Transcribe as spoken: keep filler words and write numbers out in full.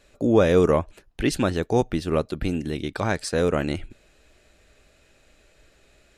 kuue euro. Prismas ja Coopis ulatub hind ligi kaheksa euroni.